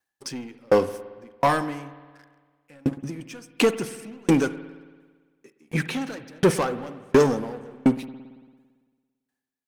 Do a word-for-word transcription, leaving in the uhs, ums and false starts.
of the Army, and you just get the feeling that you can't identify one villain, although you can.